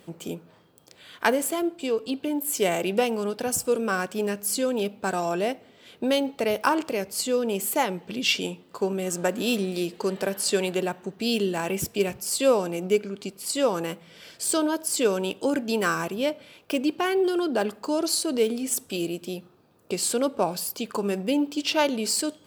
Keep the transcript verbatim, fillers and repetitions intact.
Ad esempio, i pensieri vengono trasformati in azioni e parole, mentre altre azioni semplici, come sbadigli, contrazioni della pupilla, respirazione, deglutizione, sono azioni ordinarie che dipendono dal corso degli spiriti, che sono posti come venticelli sottili